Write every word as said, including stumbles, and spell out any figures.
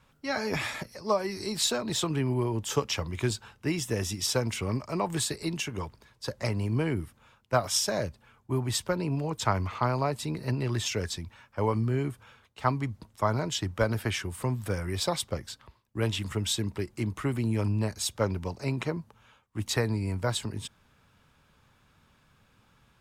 Yeah, look, it's certainly something we will touch on because these days it's central and, and obviously integral to any move. That said, we'll be spending more time highlighting and illustrating how a move can be financially beneficial from various aspects, ranging from simply improving your net spendable income, retaining the investment